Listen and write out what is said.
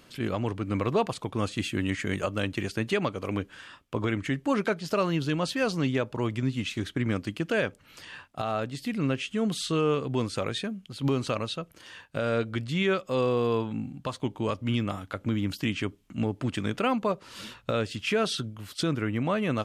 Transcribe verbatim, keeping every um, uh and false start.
А может быть, номер два, поскольку у нас есть сегодня еще одна интересная тема, о которой мы поговорим чуть позже. Как ни странно, они взаимосвязаны. Я про генетические эксперименты Китая. А действительно, начнем с Буэнос-Айреса, с Буэнос-Айреса, где, поскольку отменена, как мы видим, встреча Путина и Трампа, сейчас в центре внимания